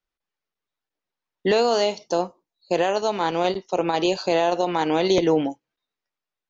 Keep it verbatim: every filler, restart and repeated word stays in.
Luego de esto, Gerardo Manuel formaría Gerardo Manuel y el Humo.